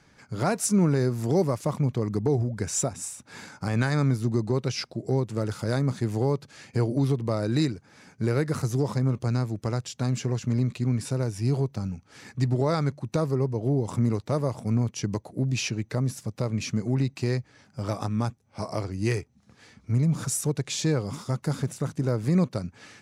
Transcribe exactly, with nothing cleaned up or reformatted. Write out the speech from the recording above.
רצנו לעברו והפכנו אותו על גבו, הוא גסס. העיניים המזוגגות השקועות והלחיים החברות הראו זאת בעליל. לרגע חזרו החיים על פניו והוא פלט שתיים שלוש מילים כאילו ניסה להזהיר אותנו. דיבורו היה מקוטב ולא ברור, אך מילותיו האחרונות שבקעו בשריקה משפתיו נשמעו לי כרעמת האריה. מילים חסרות הקשר, אך רק כך הצלחתי להבין אותן.